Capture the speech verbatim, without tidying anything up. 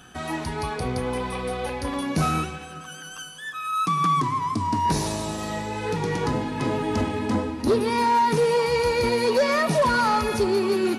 夜里炎黄鸡